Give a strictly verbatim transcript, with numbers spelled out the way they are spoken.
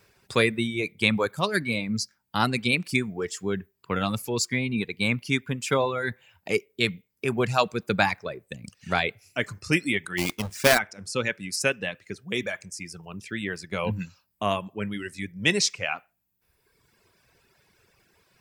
played the Game Boy Color games on the GameCube, which would put it on the full screen. You get a GameCube controller. It, it it would help with the backlight thing, right? I completely agree. In fact, I'm so happy you said that because way back in season one, three years ago, mm-hmm. um, when we reviewed Minish Cap,